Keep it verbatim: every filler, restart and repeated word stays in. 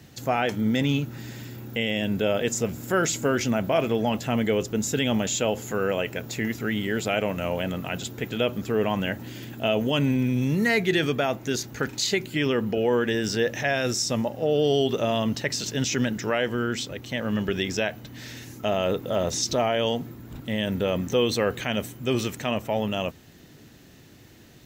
five Mini, and uh, it's the first version. I bought it a long time ago. It's been sitting on my shelf for like a two, three years, I don't know, and I just picked it up and threw it on there. Uh, one negative about this particular board is it has some old um, Texas Instrument drivers. I can't remember the exact uh, uh, style, and um, those are kind of those have kind of fallen out of